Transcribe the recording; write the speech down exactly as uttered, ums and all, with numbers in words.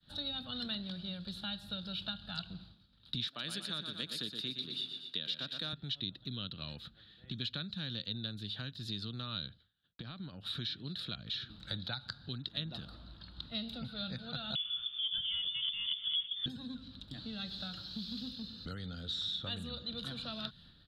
What do you have on the menu here besides the, the Stadtgarten? Die Speisekarte wechselt täglich. Der Stadtgarten steht immer drauf. Die Bestandteile ändern sich halt saisonal. Wir haben auch Fisch und Fleisch. Ein Duck. Und Ente. Duck. Ente für einen Bruder. He likes duck. Very nice. Also, liebe Zuschauer,